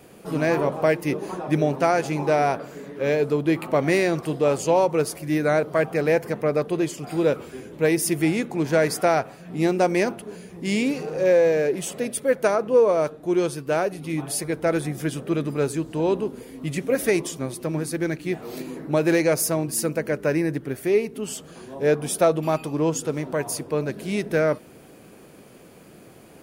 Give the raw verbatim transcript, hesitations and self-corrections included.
Né, a parte de montagem da, é, do, do equipamento, das obras, que na parte elétrica para dar toda a estrutura para esse veículo já está em andamento e é, isso tem despertado a curiosidade de, de secretários de infraestrutura do Brasil todo e de prefeitos. Nós estamos recebendo aqui uma delegação de Santa Catarina de prefeitos, é, do estado do Mato Grosso também participando aqui, tá?